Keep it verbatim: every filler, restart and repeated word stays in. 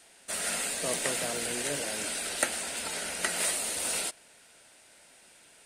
तो डाल लेंगे राइस।